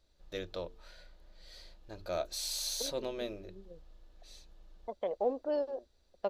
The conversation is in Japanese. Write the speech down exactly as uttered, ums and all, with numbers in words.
てると、なんかその面で、確かに音符と